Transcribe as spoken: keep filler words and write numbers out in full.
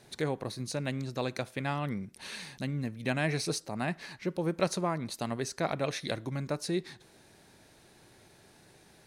prosince není zdaleka finální. Není nevídané, že se stane, že po vypracování stanoviska a další argumentaci